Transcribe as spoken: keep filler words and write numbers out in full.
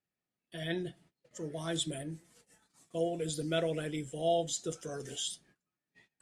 And, for wise men, gold is the metal that evolves the furthest.